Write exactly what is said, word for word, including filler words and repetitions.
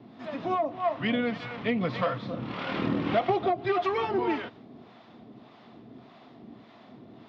Read it in English first. The book of Deuteronomy.